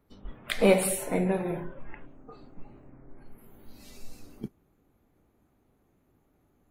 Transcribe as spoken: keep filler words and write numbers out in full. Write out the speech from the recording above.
Yes, I love you.